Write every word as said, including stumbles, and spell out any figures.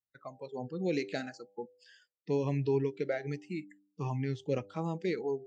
Compass वम्पास वो लेके आना है सबको। तो हम दो लोग के बैग में थी, तो हमने उसको रखा वहाँ पे और